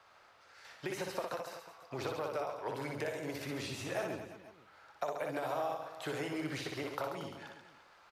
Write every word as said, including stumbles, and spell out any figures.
ليست فقط مجرد عضو دائم في مجلس الأمن أو أنها تهيمن بشكل قوي